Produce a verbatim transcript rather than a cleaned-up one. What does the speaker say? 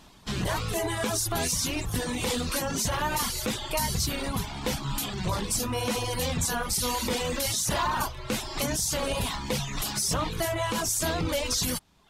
Nothing else but see through you, cause I got you. One too many times, so baby stop and say something else that makes you